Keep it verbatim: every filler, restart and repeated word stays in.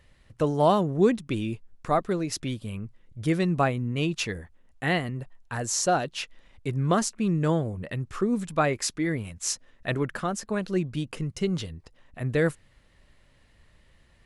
The law would be, properly speaking, given by nature, and, as such, it must be known and proved by experience, and would consequently be contingent, and therefore